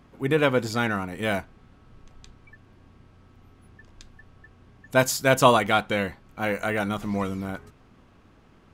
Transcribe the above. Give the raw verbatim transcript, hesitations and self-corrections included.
We did have a designer on it, yeah. That's that's all I got there. I, I got nothing more than that.